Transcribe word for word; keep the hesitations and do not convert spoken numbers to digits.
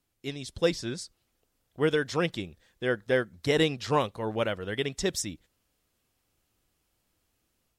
in these places where they're drinking, they're they're getting drunk or whatever, they're getting tipsy.